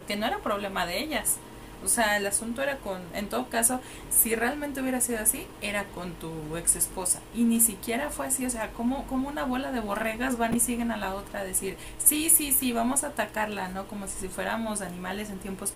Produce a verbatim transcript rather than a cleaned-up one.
que no era problema de ellas. O sea, el asunto era con, en todo caso, si realmente hubiera sido así, era con tu ex esposa. Y ni siquiera fue así, o sea, como, como una bola de borregas van y siguen a la otra a decir, sí, sí, sí, vamos a atacarla, ¿no? Como si fuéramos animales en tiempos